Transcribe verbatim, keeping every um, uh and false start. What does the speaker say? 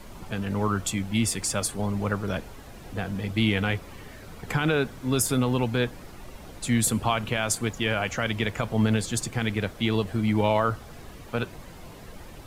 and in order to be successful in whatever that that may be. And I, I kind of listen a little bit to some podcasts with you. I try to get a couple minutes just to kind of get a feel of who you are. But